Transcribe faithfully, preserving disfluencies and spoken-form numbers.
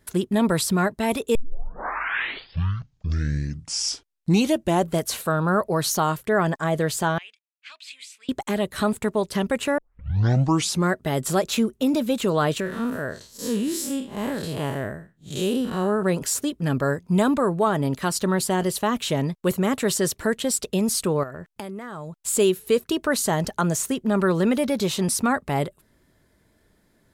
Sleep Number Smart Bed is... Needs. Need a bed that's firmer or softer on either side? Helps you sleep at a comfortable temperature? Number Smart Beds let you individualize your... Our rank Sleep Number number one in customer satisfaction with mattresses purchased in-store. And now, save fifty percent on the Sleep Number limited edition Smart Bed